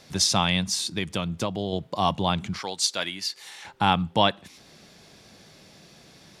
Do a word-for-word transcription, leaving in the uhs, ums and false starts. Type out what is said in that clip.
the science. They've done double uh, blind controlled studies. Um, but